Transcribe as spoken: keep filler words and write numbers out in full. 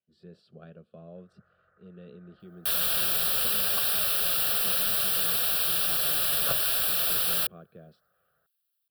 exists, why it evolved in uh, in the human psyche. Podcast.